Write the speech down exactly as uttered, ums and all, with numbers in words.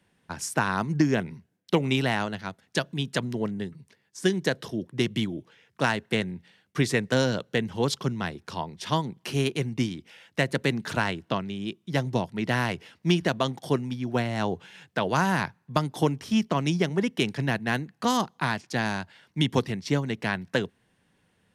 สามเดือนตรงนี้แล้วนะครับจะมีจำนวนหนึ่งซึ่งจะถูกเดบิวต์กลายเป็นพรีเซนเตอร์เป็นโฮสต์คนใหม่ของช่อง เค เอ็น ดี แต่จะเป็นใครตอนนี้ยังบอกไม่ได้มีแต่บางคนมีแววแต่ว่าบางคนที่ตอนนี้ยังไม่ได้เก่งขนาดนั้นก็อาจจะมี potential ในการเติบ